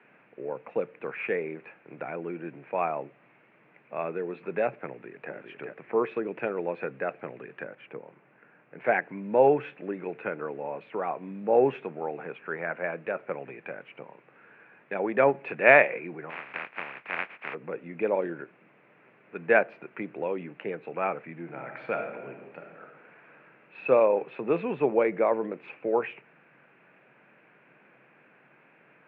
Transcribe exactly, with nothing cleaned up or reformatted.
or clipped or shaved and diluted and filed, uh, there was the death penalty attached to it. The first legal tender laws had death penalty attached to them. In fact, most legal tender laws throughout most of world history have had death penalty attached to them. Now, we don't today, we don't have death penalty attached to it, but you get all your, the debts that people owe you canceled out if you do not accept a legal tender. So, so this was a way governments forced